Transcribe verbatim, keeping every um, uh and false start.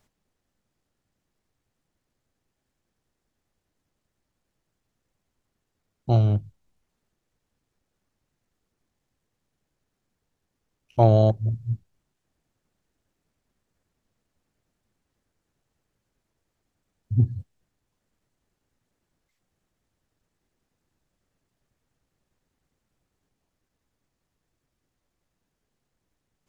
อ๋ออ๋อ